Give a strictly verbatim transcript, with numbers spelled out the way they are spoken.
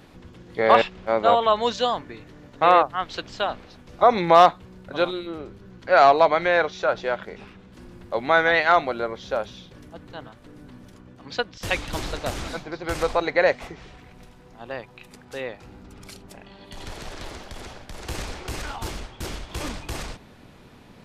اوكي لا والله مو زومبي، ها معاه مسدسات. اما اجل يا الله ما معي رشاش يا اخي، او ما معي امو الا رشاش. حتى انا مسدس حق خمسة آلاف. انت بتبي بطلق عليك عليك طيح.